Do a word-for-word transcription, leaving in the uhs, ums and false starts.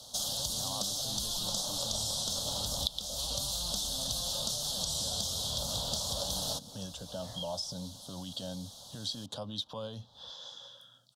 You know, obviously this is seasonal. Yeah. Made the trip down from Boston for the weekend here to see the Cubbies play.